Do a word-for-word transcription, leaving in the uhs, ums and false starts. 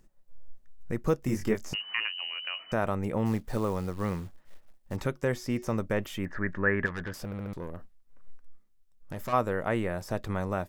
They put these gifts sat on the only pillow in the room, and took their seats on the bedsheets we'd laid over the cement floor. My father, Aya, sat to my left,